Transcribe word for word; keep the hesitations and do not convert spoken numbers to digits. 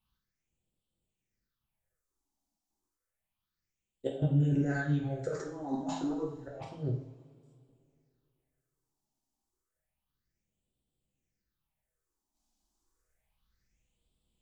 يا ابن اللعيبة، انت كمان على البحر الأبيض يا أخوي.